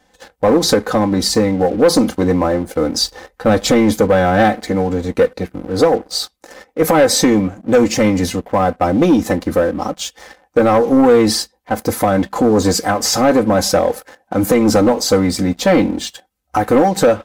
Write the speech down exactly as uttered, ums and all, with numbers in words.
while also calmly seeing what wasn't within my influence? Can I change the way I act in order to get different results? If I assume no change is required by me, thank you very much, then I'll always have to find causes outside of myself, and things are not so easily changed. I can alter